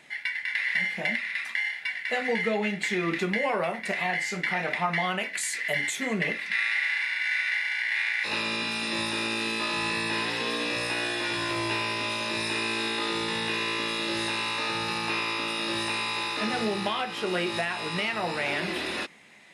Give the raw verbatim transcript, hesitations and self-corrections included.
Okay. Then we'll go into Demora to add some kind of harmonics and tune it. And then we'll modulate that with NanoRand.